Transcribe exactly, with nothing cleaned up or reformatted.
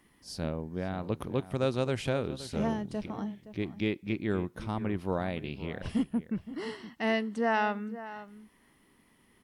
So yeah, look look for those other shows. So yeah, definitely. Get get get your comedy variety here. And um,